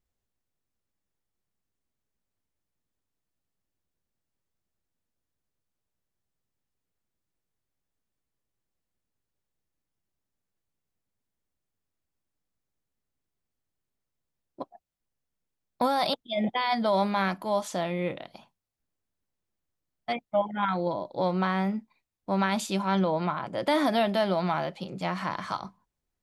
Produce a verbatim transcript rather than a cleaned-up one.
我有一年在罗马过生日，诶，在罗马我我蛮我蛮喜欢罗马的，但很多人对罗马的评价还好。